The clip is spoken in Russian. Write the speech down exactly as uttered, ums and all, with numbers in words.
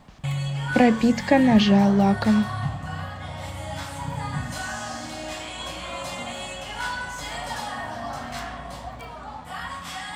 Пропитка ножа лаком.